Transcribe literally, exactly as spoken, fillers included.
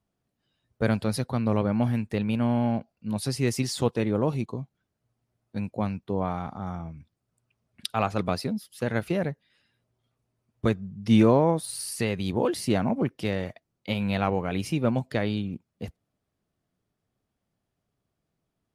Pero entonces cuando lo vemos en términos, no sé si decir soteriológicos, en cuanto a, a, a la salvación se refiere, pues Dios se divorcia, ¿no? Porque en el Apocalipsis vemos que hay